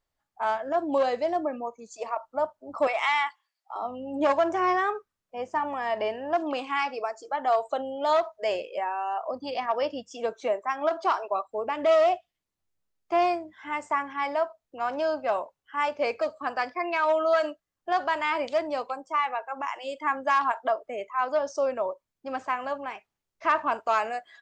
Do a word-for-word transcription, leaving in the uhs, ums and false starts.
À, lớp mười với lớp mười một thì chị học lớp khối A, uh, nhiều con trai lắm. Thế xong là đến lớp mười hai thì bọn chị bắt đầu phân lớp để uh, ôn thi đại học ấy, thì chị được chuyển sang lớp chọn của khối ban D ấy. Thế hai sang hai lớp nó như kiểu hai thế cực hoàn toàn khác nhau luôn. Lớp ban A thì rất nhiều con trai và các bạn ấy tham gia hoạt động thể thao rất là sôi nổi, nhưng mà sang lớp này khác hoàn toàn luôn.